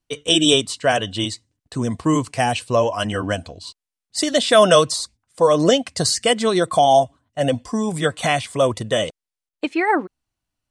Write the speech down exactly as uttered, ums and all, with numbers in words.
eighty-eight strategies to improve cash flow on your rentals. See the show notes for a link to schedule your call and improve your cash flow today. If you're a